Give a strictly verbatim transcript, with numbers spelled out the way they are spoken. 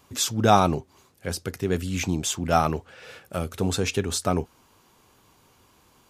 v Súdánu, respektive v Jižním Súdánu. K tomu se ještě dostanu.